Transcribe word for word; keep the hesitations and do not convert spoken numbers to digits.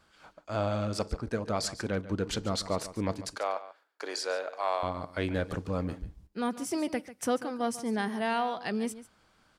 zapeklité otázky, které bude před nás klát klimatická krize a, a jiné problémy. No a ty si mi tak celkom vlastne nahral a mne